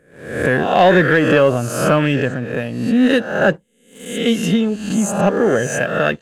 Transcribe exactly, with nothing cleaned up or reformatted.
all the great deals on so many different things. You get a eighteen piece Tupperware set for like